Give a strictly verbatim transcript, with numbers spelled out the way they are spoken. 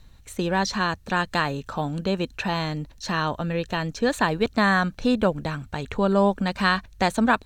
ศรีราชาตราไก่ของเดวิดแทรนชาวอเมริกันเชื้อสายเวียดนามที่โด่งดังไปทั่วโลกนะคะแต่สำหรับ